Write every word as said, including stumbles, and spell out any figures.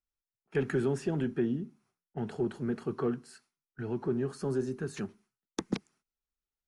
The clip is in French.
Quelques anciens du pays, entre autres maître Koltz, le reconnurent sans hésitation.